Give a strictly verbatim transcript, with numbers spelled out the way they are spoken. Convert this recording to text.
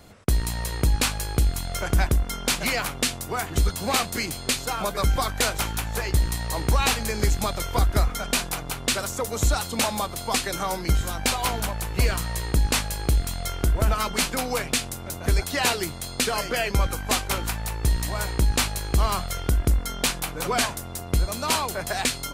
Yeah, Mister Grumpy, motherfuckers. I'm riding in this motherfucker. Gotta say what's up to my motherfucking homies. Yeah, know how we do it. Killer Cali, Del Bay, motherfuckers. Uh, what? Let them know.